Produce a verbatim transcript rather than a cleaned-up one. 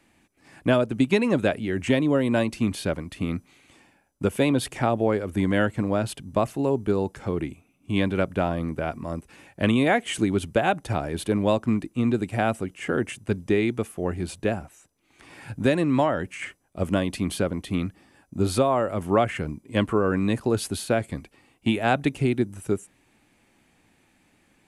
Now, at the beginning of that year, January nineteen seventeen, the famous cowboy of the American West, Buffalo Bill Cody, he ended up dying that month, and he actually was baptized and welcomed into the Catholic Church the day before his death. Then in March of nineteen seventeen, the Tsar of Russia, Emperor Nicholas the Second, he abdicated the